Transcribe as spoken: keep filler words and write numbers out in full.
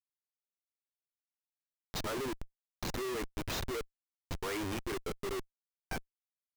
позволяет сделать все свои игры, которые